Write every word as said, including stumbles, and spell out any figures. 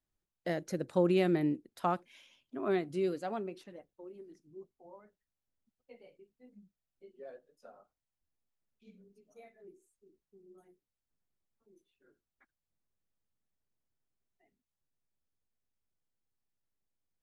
uh, to the podium and talk. You know what we're going to do is I want to make sure that podium is moved forward. Look at that. It's good. It's, yeah, it's uh. You, you can't really see. Like, oh, sure.